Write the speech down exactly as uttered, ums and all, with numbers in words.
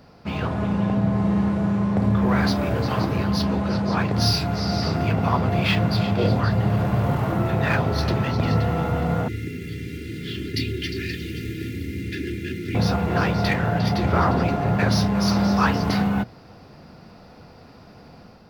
Grasping upon the unspoken rights of the abominations born in Hell's dominion. Haunting dread and the memories of night terrors devouring the essence of light.